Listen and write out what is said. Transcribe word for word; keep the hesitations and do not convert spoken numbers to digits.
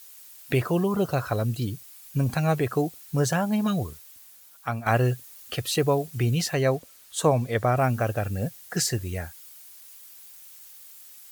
बेखौल' रोखा खालाम दि नोंथाङा बेखौ मोजाङै मावो। आं आरो खेबसेबाव बेनि सायाव सम एबा रां गारगारनो गोसो गैया।